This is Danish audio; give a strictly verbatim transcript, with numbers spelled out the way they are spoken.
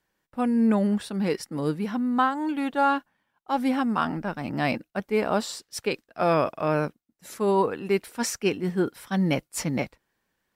på nogen som helst måde. Vi har mange lyttere, og vi har mange, der ringer ind. Og det er også skægt at, at få lidt forskellighed fra nat til nat.